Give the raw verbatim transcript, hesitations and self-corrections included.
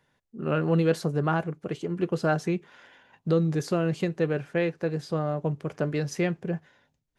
los universos de Marvel, por ejemplo, y cosas así, donde son gente perfecta, que se comportan bien siempre.